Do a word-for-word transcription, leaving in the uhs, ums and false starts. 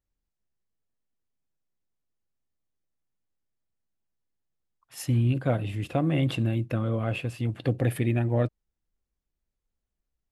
Sim, cara, justamente, né? Então eu acho assim, eu tô preferindo agora